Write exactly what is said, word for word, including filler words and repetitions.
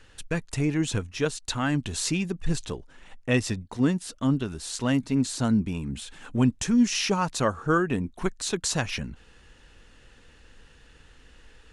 Spectators have just time to see the pistol as it glints under the slanting sunbeams, when two shots are heard in quick succession.